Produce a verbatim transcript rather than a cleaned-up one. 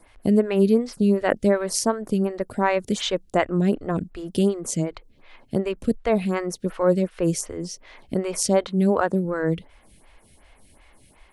and the maidens knew that there was something in the cry of the ship that might not be gainsaid. And they put their hands before their faces, and they said no other word.